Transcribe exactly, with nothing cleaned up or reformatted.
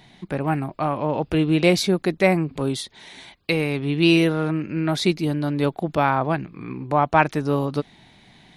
pero bueno, o, o privilexio que ten, pois, eh, vivir no sitio en donde ocupa, bueno, boa parte do, do